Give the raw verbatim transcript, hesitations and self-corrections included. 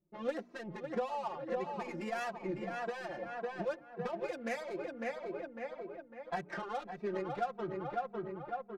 Listen to God. Ecclesiastes says, don't be amazed at corruption in government, government, government.